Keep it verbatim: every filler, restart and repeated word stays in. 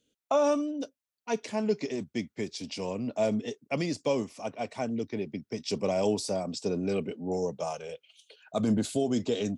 Um, I can look at it big picture, John. Um, it, I mean, it's both. I, I can look at it big picture, but I also am still a little bit raw about it. I mean, before we get into